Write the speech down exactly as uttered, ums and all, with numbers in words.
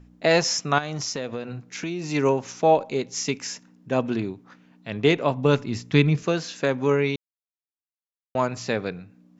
S nine seven three zero four eight six W and date of birth is twenty first February one seven.